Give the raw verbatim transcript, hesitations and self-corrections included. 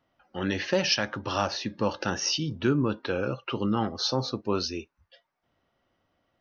En effet, chaque bras supporte ainsi deux moteurs tournant en sens opposé.